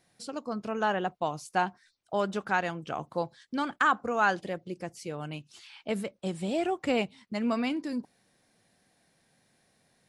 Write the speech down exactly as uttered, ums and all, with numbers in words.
solo controllare la posta o giocare a un gioco, non apro altre applicazioni. È, v- è vero che nel momento in cui